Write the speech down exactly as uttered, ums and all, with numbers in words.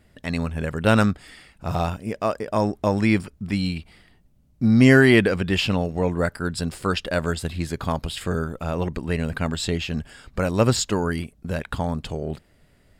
anyone had ever done them. Uh, I'll, I'll leave the myriad of additional world records and first evers that he's accomplished for uh, a little bit later in the conversation. But I love a story that Colin told